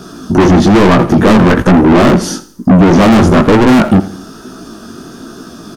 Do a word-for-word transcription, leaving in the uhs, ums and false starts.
Posició vertical rectangulars, llosanes de pedra i